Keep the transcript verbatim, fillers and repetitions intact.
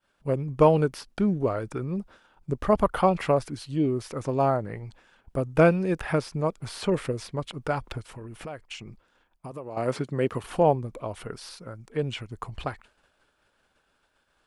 When bonnets do widen, the proper contrast is used as a lining, but then it has not a surface much adapted for reflection. Otherwise it may perform that office and injure the complexion.